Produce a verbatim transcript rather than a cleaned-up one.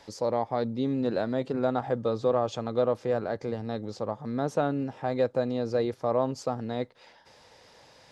بصراحة دي من الأماكن اللي أنا أحب أزورها عشان أجرب فيها الأكل هناك. بصراحة مثلا حاجة تانية زي فرنسا هناك،